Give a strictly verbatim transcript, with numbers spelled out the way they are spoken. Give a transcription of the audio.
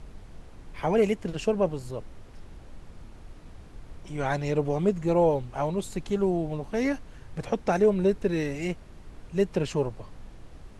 حوالي لتر شوربه بالظبط. يعني أربعمية جرام او نص كيلو ملوخيه بتحط عليهم لتر ايه، لتر شوربه.